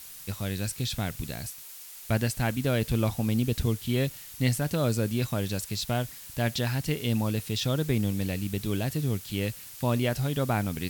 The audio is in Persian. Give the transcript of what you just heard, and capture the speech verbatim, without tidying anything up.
خارج از کشور بوده است. بعد از تبعید آیت الله خمینی به ترکیه، نهضت آزادی خارج از کشور در جهت اعمال فشار بین‌المللی به دولت ترکیه فعالیت‌هایی را برنامه‌ریزی